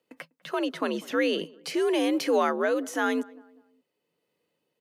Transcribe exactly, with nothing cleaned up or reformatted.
twenty twenty-three. Tune in to our road signs.